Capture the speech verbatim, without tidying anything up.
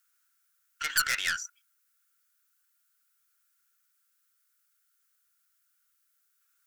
¿Qué es lo que harías?